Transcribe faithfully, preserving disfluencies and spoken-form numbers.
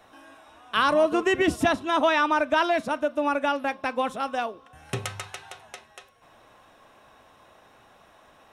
আরো যদি বিশ্বাস না হয় আমার গালের সাথে তোমার গালটা একটা ঘষা দাও।